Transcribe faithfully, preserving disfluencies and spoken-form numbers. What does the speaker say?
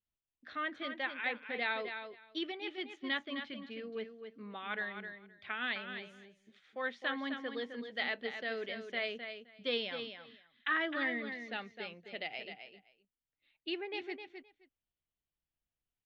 content that I put out, even if it's nothing to do with modern times, for someone to listen to the episode and say, "Damn, I learned something today." Even if it's